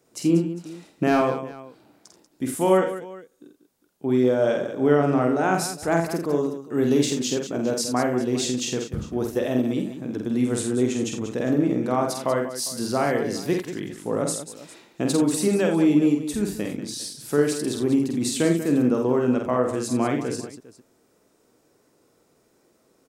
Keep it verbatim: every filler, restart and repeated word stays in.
team. Now, before we uh, we're on our last practical relationship, and that's my relationship with the enemy, and the believer's relationship with the enemy, and God's heart's desire is victory for us. And so we've seen that we need two things. First is we need to be strengthened in the Lord and the power of His might, as it